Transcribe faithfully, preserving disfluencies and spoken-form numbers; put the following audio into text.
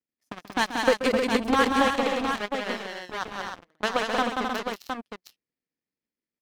But it, it, it's not like, it's not like, a, not like some kids, like some kids